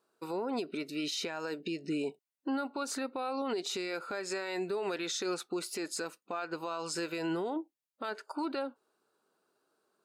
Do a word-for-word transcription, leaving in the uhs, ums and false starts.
Вонь предвещала беды. Но после полуночи хозяин дома решил спуститься в подвал за вином. Откуда?